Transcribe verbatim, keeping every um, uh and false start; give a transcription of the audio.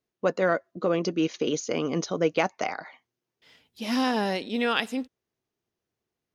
what they're going to be facing until they get there. Yeah. You know, I think